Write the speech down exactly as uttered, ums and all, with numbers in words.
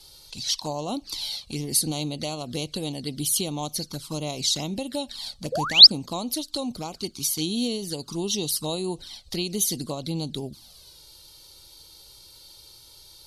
škola, ili su naime dela Beethovena, Debussyja, Mozarta, Forea i Schönberga. Dakle, takvim koncertom kvartet Isaije je zaokružio svoju trideset godina dugu